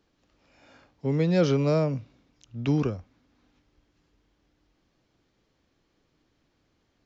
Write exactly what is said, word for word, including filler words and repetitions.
у меня жена дура